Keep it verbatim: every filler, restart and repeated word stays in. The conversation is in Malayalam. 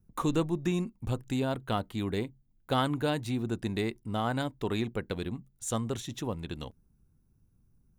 ഖുതബുദ്ദീൻ ബക്തിയാർ കാക്കിയുടെ കാൻങ്ക ജീവിതത്തിന്റെ നാനാതുറയിൽപ്പെട്ടവരും സന്ദർശിച്ചുവന്നിരുന്നു.